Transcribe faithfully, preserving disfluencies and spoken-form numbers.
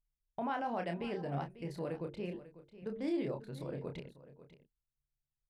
Om alla har den bilden och att det är så det går till, då blir det ju också så det går till.